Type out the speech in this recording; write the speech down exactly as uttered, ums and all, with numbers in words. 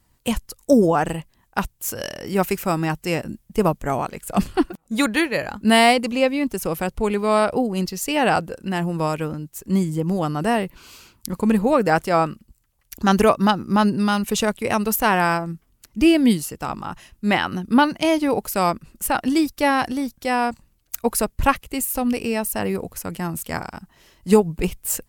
ett år att jag fick för mig att det, det var bra liksom. Gjorde du det då? Nej, det blev ju inte så, för att Polly var ointresserad när hon var runt nio månader. Jag kommer ihåg det att jag man, dra, man, man, man försöker ju ändå så här, det är mysigt amma, men man är ju också så, lika, lika också praktiskt som det är, så är det ju också ganska jobbigt